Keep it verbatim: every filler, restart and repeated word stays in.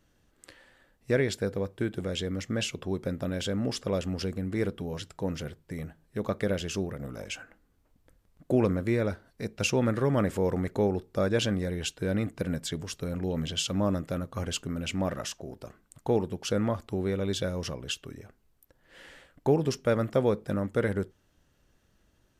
Järjestäjät ovat tyytyväisiä myös messut huipentaneeseen mustalaismusiikin virtuoosit-konserttiin, joka keräsi suuren yleisön. Kuulemme vielä, että Suomen romanifoorumi kouluttaa jäsenjärjestöjen internetsivustojen luomisessa maanantaina kahdeskymmenes marraskuuta. Koulutukseen mahtuu vielä lisää osallistujia. Koulutuspäivän tavoitteena on perehdyttää